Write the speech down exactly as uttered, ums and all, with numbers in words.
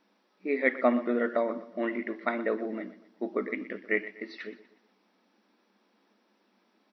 He had come to the town only to find a woman who could interpret history.